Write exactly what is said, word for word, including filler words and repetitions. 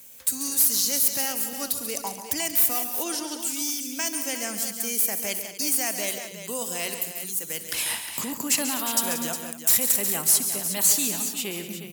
tous, j'espère vous retrouver en pleine forme. Aujourd'hui, ma nouvelle invitée s'appelle Isabelle Borel. Coucou Isabelle. Coucou Chamara. Tu vas bien? Très très bien, super, merci. Hein. J'ai